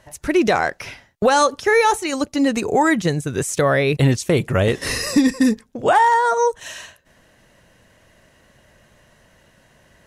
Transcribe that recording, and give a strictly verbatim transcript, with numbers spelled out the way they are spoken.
It's pretty dark. Well, Curiosity looked into the origins of this story. And it's fake, right? Well...